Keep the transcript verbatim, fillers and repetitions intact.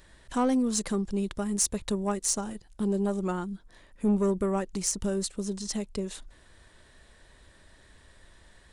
Carling was accompanied by Inspector Whiteside and another man, whom Wilbur rightly supposed was a detective.